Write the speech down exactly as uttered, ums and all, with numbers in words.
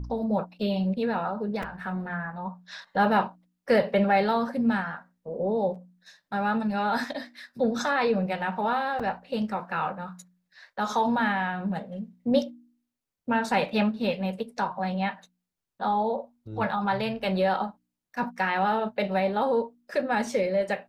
โพรโมตเพลงที่แบบว่าคุณอยากทำมาเนาะ แล้วแบบเกิดเป็น viral ขึ้นมา โอ้โฮ เราว่ามันก็ คุ้มค่าอยู่เหมือนกันนะ เพราะว่าแบบเพลงเก่า ๆ เนาะ แล้วเขามาเหมือนมิกซ์ มาใส่เทมเพลตใน TikTok อะไรเงี้ย แล้วอืคนเอามาเล่นม กันเยอะ กลับกลายว่าเป็น viral ขึ้นมาเฉยเลยจาก